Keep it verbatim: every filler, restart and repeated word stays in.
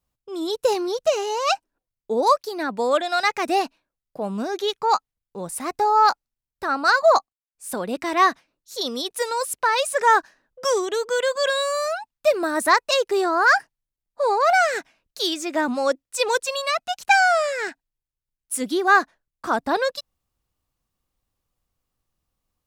見て見て、大きなボウルの中で小麦粉、お砂糖、卵、それから秘密のスパイスがぐるぐるぐるーんって混ざっていくよ。ほら、生地がもっちもちになってきた。次は型抜き